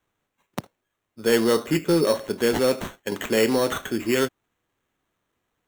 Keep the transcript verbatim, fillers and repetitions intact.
They were people of the desert and clamored to hear